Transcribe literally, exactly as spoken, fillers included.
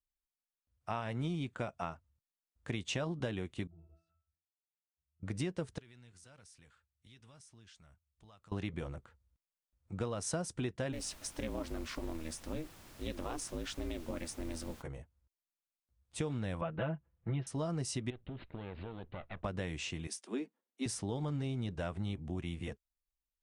«А они ика-а!» — кричал далекий голос. Где-то в травяных зарослях, едва слышно, плакал ребенок. Голоса сплетались с тревожным шумом листвы, едва слышными горестными звуками. Темная вода несла на себе тусклое золото опадающей листвы и сломанные недавней бурей ветви.